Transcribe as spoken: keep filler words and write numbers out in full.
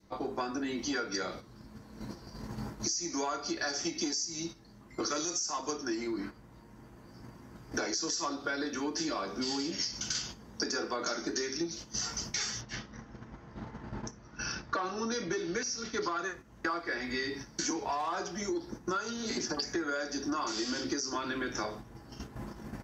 को बंद नहीं किया गया, किसी दुआ की एफिकेसी गलत साबित नहीं हुई। ढाई सौ साल पहले जो थी आज भी वही, तजर्बा करके देख ली। कानून बिलमिसल के बारे में क्या कहेंगे, जो आज भी उतना ही इफेक्टिव है जितना आलिम के जमाने में था।